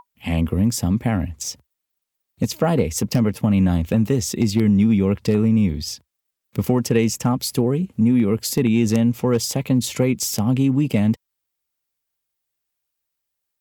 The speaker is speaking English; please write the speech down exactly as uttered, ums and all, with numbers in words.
angering some parents. It's Friday, September twenty-ninth, and this is your New York Daily News. Before today's top story, New York City is in for a second straight soggy weekend.